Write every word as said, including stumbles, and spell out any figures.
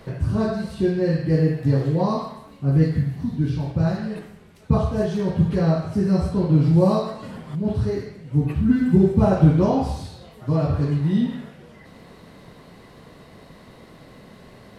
La traditionnelle galette des rois avec une coupe de champagne. Partagez en tout cas ces instants de joie. Montrez vos plus beaux pas de danse dans l'après-midi.